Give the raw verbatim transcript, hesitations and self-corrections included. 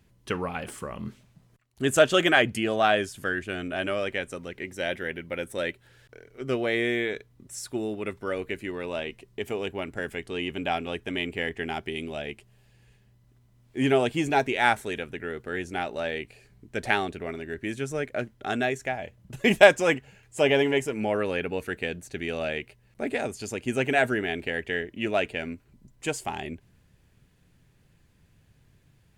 derive from. It's such like an idealized version. I know, like I said, like exaggerated, but it's like the way school would have broke if you were like, if it like went perfectly, even down to like the main character not being like, you know, like he's not the athlete of the group, or he's not like the talented one in the group. He's just like a, a nice guy. Like that's like, it's like, I think it makes it more relatable for kids to be like, like, yeah, it's just like, he's like an everyman character. You like him just fine.